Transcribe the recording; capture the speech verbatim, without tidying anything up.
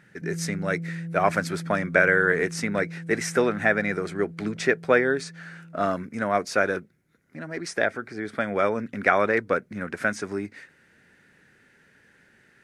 It, it seemed like the offense was playing better. It seemed like they still didn't have any of those real blue chip players, um, you know, outside of, you know, maybe Stafford because he was playing well in, in Galladay, but, you know, defensively